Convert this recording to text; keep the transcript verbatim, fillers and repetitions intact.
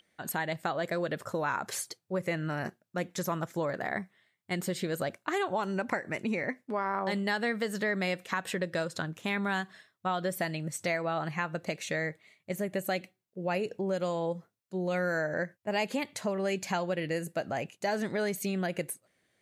outside, I felt like I would have collapsed within the, like, just on the floor there. And so she was like, I don't want an apartment here. Wow. Another visitor may have captured a ghost on camera while descending the stairwell, and have a picture. It's like this like white little blur that I can't totally tell what it is, but like doesn't really seem like it's